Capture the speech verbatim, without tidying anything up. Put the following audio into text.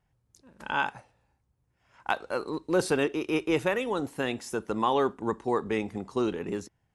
Uh, uh, listen, if anyone thinks that the Mueller report being concluded is